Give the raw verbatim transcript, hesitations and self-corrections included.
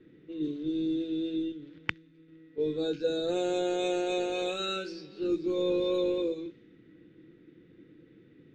وغدا